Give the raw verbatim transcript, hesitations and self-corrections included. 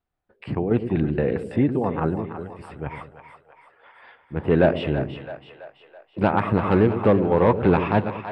هواية ال- الصيد، وهنعلمك هواية السباحة. ما تقلقش يعني. لا، احنا هنفضل وراك لحد